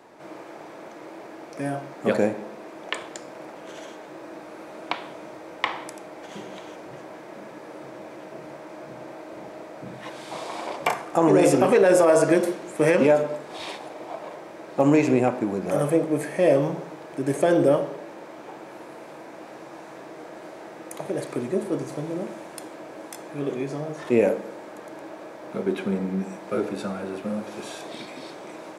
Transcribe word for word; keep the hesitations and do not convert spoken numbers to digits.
Yeah. Okay. Yep. I'm I, think I think those eyes are good for him. Yeah. I'm reasonably happy with that. And I think with him, the defender, I think that's pretty good for the defender, no? If you look at his eyes. Yeah. Go between both his eyes as well. Just